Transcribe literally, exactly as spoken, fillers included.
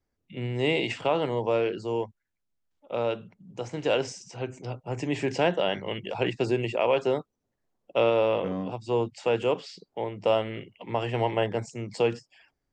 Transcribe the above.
Nee, ich frage nur, weil so, äh, das nimmt ja alles halt, halt ziemlich viel Zeit ein. Und halt ich persönlich arbeite, äh, Ja, habe so zwei Jobs und dann mache ich nochmal mein ganzen Zeug,